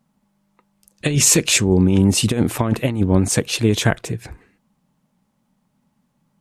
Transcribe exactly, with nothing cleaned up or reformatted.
Asexual means you don't find anyone sexually attractive.